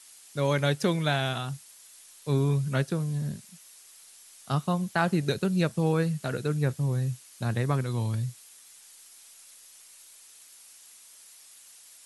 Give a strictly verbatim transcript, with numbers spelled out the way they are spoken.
Rồi nói chung là ừ nói chung à, không tao thì đợi tốt nghiệp thôi, tao đợi tốt nghiệp thôi là lấy bằng được rồi.